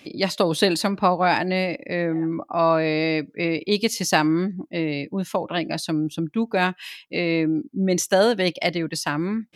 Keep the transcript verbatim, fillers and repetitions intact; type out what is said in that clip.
Jeg står selv som pårørende, øhm, ja. og øh, øh, ikke til samme øh, udfordringer, som, som du gør, øh, men stadigvæk er det jo det samme.